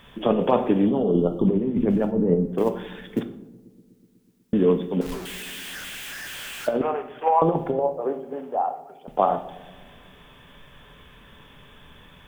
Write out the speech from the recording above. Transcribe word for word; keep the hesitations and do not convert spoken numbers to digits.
fanno parte di noi, la Kubernetes che abbiamo dentro, che allora il suono può risvegliare questa parte.